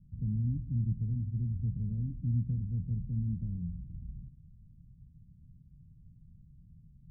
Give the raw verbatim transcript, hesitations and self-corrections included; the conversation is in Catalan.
foment amb diferents grups de treball interdepartamentals.